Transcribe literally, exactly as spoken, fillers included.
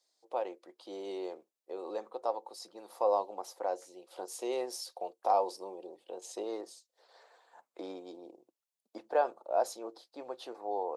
Eu parei, porque eu lembro que eu estava conseguindo falar algumas frases em francês, contar os números em francês, e, e pra, assim, o que, que motivou